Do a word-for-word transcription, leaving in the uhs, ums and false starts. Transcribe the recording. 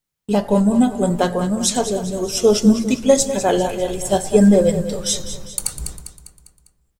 La comuna cuenta con un salón de usos múltiples para la realización de eventos.